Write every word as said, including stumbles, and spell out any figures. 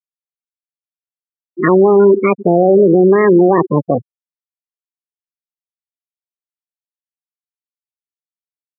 Àwọn atẹ̀wé onígun márùn-ún wà papọ̀.